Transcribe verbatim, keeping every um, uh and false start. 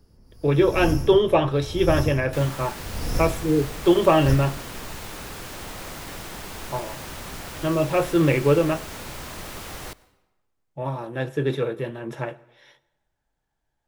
我就按东方和西方先来分哈，他是东方人吗？哦，那么他是美国的吗？哇，那这个就有点难猜。